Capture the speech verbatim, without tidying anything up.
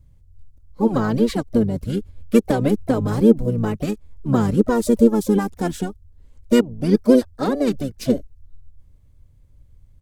હું માની શકતો નથી કે તમે તમારી ભૂલ માટે મારી પાસેથી વસૂલાત કરશો. તે બિલકુલ અનૈતિક છે.